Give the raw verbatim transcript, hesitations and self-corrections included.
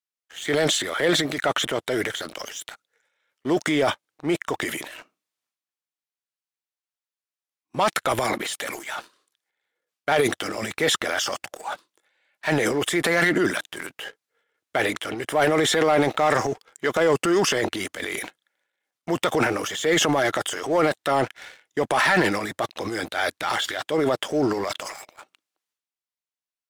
Silensio Helsinki kaksituhattayhdeksäntoista. Lukija Mikko Kivinen. Matkavalmisteluja. Paddington oli keskellä sotkua. Hän ei ollut siitä järin yllättynyt. Paddington nyt vain oli sellainen karhu, joka joutui usein kiipeliin. Mutta kun hän nousi seisomaan ja katsoi huonettaan, jopa hänen oli pakko myöntää, että asiat olivat hullulla tolalla.